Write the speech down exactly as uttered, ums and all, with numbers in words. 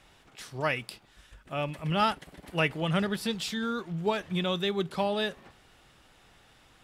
trike. Um, I'm not like one hundred percent sure what, you know, they would call it.